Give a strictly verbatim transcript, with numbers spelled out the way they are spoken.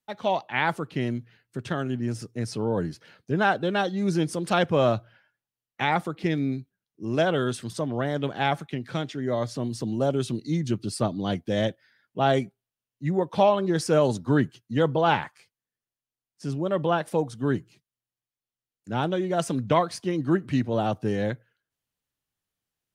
I call African fraternities and sororities. They're not, they're not using some type of African letters from some random African country or some, some letters from Egypt or something like that. Like, you were calling yourselves Greek. You're black. It says, when are black folks Greek? Now, I know you got some dark-skinned Greek people out there,